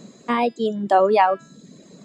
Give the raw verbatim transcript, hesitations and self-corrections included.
街見到有